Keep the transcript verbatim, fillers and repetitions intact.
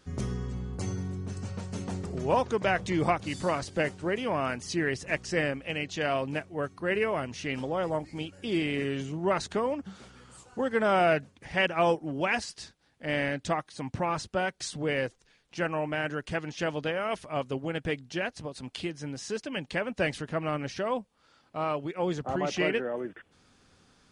Welcome back to Hockey Prospect Radio on Sirius X M N H L Network Radio. I'm Shane Malloy. Along with me is Russ Cohn. We're going to head out west and talk some prospects with General Manager Kevin Cheveldayoff of the Winnipeg Jets about some kids in the system. And Kevin, thanks for coming on the show. Uh, we always appreciate uh, my pleasure. it. Always.